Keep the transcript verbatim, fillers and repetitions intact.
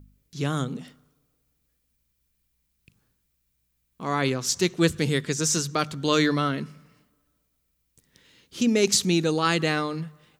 young. All right, y'all, stick with me here because this is about to blow your mind. He makes me to lie down